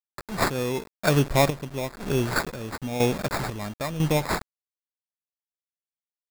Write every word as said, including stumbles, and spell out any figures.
So every part of the block is a small access-aligned bounding box.